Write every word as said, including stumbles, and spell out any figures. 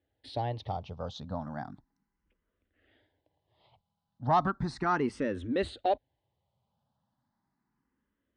science controversy going around. Robert Piscotti says, Miss Up